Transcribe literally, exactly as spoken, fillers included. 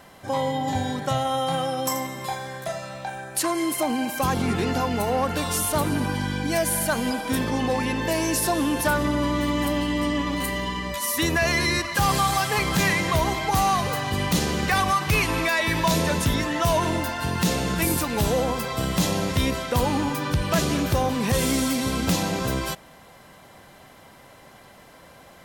報道。春風化雨暖透我的心，一生眷顧無言地送贈，是你多麼溫馨的目光，教我堅毅望着前路，叮囑我跌倒不應放棄。